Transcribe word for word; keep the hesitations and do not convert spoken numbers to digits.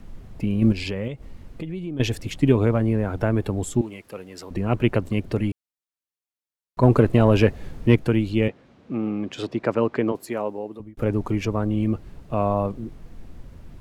tým, že keď vidíme, že v tých štyroch evaníliách, dajme tomu, sú niektoré nezhody, napríklad v niektorých, konkrétne ale, že v niektorých je, čo sa týka Veľkej noci alebo období pred ukrižovaním,